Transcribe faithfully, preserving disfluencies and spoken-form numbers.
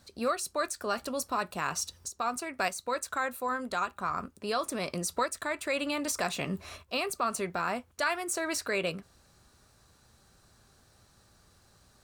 Your Sports Collectibles podcast, sponsored by sports card forum dot com, the ultimate in sports card trading and discussion, and sponsored by Diamond Service Grading.